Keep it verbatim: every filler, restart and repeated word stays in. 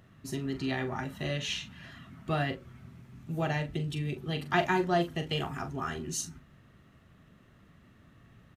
using the D I Y fish, but what I've been doing, like, I, I like that they don't have lines.